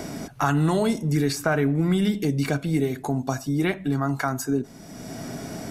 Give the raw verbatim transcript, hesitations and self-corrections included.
A noi di restare umili e di capire e compatire le mancanze del